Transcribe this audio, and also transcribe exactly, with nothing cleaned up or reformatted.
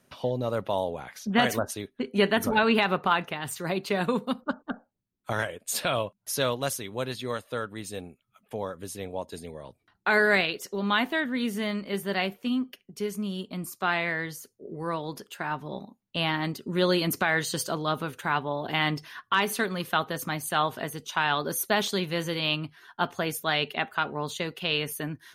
whole nother ball of wax. That's, all right, Leslie. Yeah, that's why we have a podcast, right, Joe? All right. So, so Leslie, what is your third reason for visiting Walt Disney World? All right. Well, my third reason is that I think Disney inspires world travel and really inspires just a love of travel. And I certainly felt this myself as a child, especially visiting a place like Epcot World Showcase and